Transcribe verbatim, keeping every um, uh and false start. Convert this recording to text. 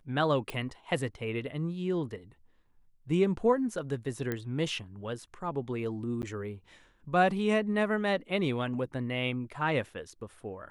Mellowkent hesitated and yielded. The importance of the visitor's mission was probably illusory, but he had never met anyone with the name Caiaphas before.